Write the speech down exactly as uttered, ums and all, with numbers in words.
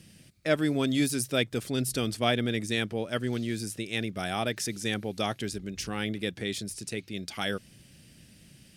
everyone uses like the Flintstones vitamin example. Everyone uses the antibiotics example. Doctors have been trying to get patients to take the entire